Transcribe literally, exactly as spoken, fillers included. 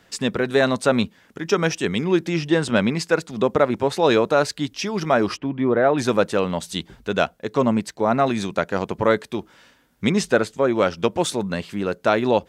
Sne pred Vianocami. Pričom ešte minulý týždeň sme ministerstvu dopravy poslali otázky, či už majú štúdiu realizovateľnosti, teda ekonomickú analýzu takéhoto projektu. Ministerstvo ju až do poslednej chvíle tajilo.